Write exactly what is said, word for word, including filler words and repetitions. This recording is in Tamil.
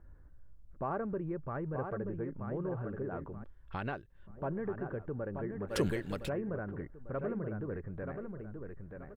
பாரம்பரிய பாய்மர படகுகள் மோனோஹல்கள் ஆகும், ஆனால் பன்னடுக்கு கட்டுமரங்கள் மற்றும் ட்ரைமரான்கள் பிரபலமடைந்து வருகின்றன.